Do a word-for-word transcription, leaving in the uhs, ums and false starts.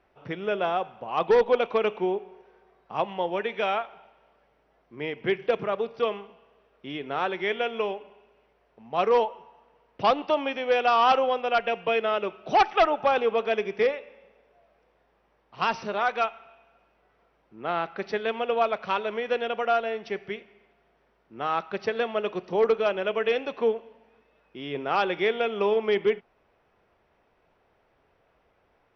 పిల్లల బాగోగుల కొరకు అమ్మ ఒడిగా మీ బిడ్డ ప్రభుత్వం ఈ నాలుగేళ్లలో మరో పంతొమ్మిది వేల ఆరు వందల డెబ్బై నాలుగు కోట్ల రూపాయలు ఇవ్వగలిగితే ఆసరాగా నా అక్క చెల్లెమ్మలు వాళ్ళ కాళ్ళ మీద నిలబడాలని చెప్పి నా అక్క చెల్లెమ్మలకు తోడుగా నిలబడేందుకు ఈ నాలుగేళ్లలో మీ బిడ్డ